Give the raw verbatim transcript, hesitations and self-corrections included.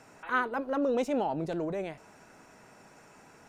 อ่ะแล้วแล้วมึงไม่ใช่หมอมึงจะรู้ได้ไง